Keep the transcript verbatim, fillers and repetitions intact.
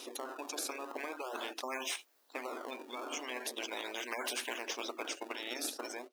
que está acontecendo na comunidade. Então a gente tem vários métodos, né? E um dos métodos que a gente usa para descobrir isso, por exemplo,